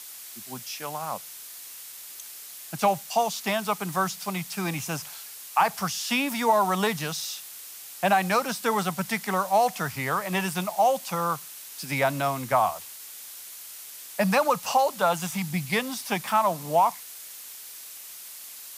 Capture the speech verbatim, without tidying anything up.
People would chill out. And so Paul stands up in verse twenty-two and he says, I perceive you are religious, and I noticed there was a particular altar here, and it is an altar to the unknown God. And then what Paul does is he begins to kind of walk